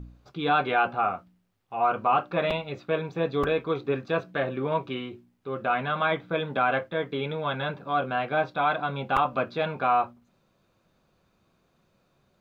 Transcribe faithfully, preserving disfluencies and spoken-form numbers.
किया गया था। और बात करें इस फिल्म से जुड़े कुछ दिलचस्प पहलुओं की, तो डायनामाइट फिल्म डायरेक्टर टीनू अनंत और मेगा स्टार अमिताभ बच्चन का